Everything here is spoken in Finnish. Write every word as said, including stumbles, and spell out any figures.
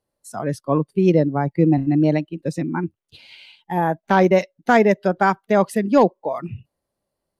olisiko ollut viiden vai kymmenen mielenkiintoisimman ää, taide, taide, tota, teoksen joukkoon.